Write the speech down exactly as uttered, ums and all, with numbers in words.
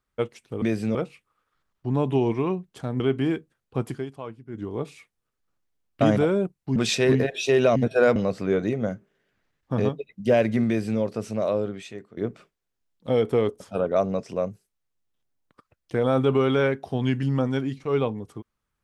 kütle Benzin var. Buna doğru kendileri bir patikayı takip ediyorlar. Bir Aynen. de bu, Bu şey bu hep şeyle Hı, mesela anlatılıyor değil mi? hı E, hı. Gergin bezin ortasına ağır bir şey koyup Evet, evet. atarak anlatılan. Genelde böyle konuyu bilmeyenlere ilk öyle anlatılır.